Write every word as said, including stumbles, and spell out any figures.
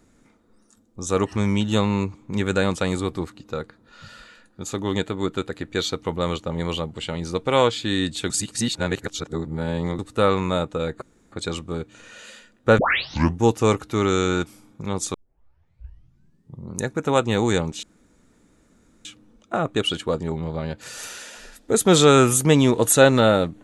Zaróbmy milion, nie wydając ani złotówki, tak? Więc ogólnie to były te takie pierwsze problemy, że tam nie można było się nic doprosić, nieubtelne, tak? Chociażby pewien butor, który, no co, jakby to ładnie ująć, a pieprzyć ładnie umowanie. Powiedzmy, że zmienił ocenę,